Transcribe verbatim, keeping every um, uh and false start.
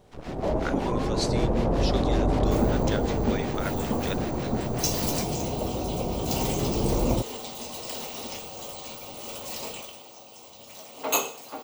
همین می‌خواستی شوکی هفت دور هم جمع شد با این مردم اونجا.